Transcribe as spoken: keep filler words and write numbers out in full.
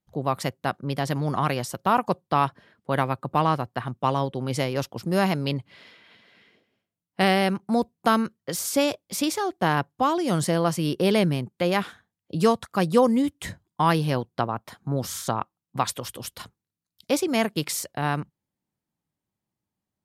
kuvaksi, että mitä se mun arjessa tarkoittaa. Voidaan vaikka palata tähän palautumiseen joskus myöhemmin. Ee, mutta se sisältää paljon sellaisia elementtejä, jotka jo nyt aiheuttavat mussa vastustusta. Esimerkiksi ää,